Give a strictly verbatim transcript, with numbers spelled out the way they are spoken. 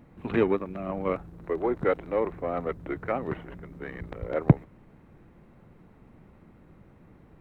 We'll deal with them now. Uh, but we've got to notify them that the Congress is convened, uh, Admiral.